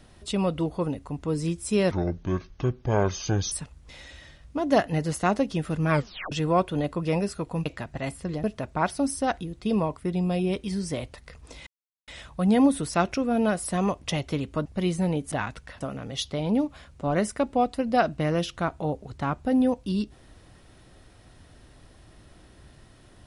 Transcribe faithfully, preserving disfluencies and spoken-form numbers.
ćemo duhovne kompozicije Roberta Parsonsa. Mada nedostatak informacija o životu nekog engleskog kompozitora predstavlja Roberta Parsonsa i u tim okvirima je izuzetak. O njemu su sačuvana samo četiri podpriznanice zadatka o nameštenju, poreska potvrda, beleška o utapanju i